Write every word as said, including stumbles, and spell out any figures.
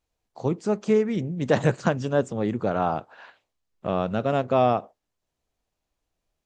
こいつは警備員みたいな感じのやつもいるから、あなかなか、